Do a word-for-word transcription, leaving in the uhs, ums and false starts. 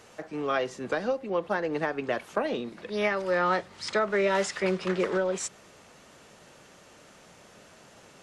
license. I hope you weren't planning on having that framed. Yeah, well, strawberry ice cream can get really